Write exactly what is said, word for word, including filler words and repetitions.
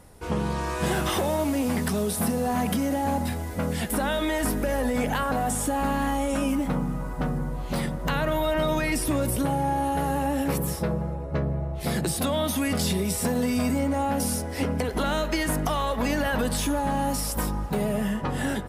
Hold me close till I get up. Time is barely on our side. I don't wanna waste what's left. The storms we chase are leading us, and love is all we'll ever trust. Yeah,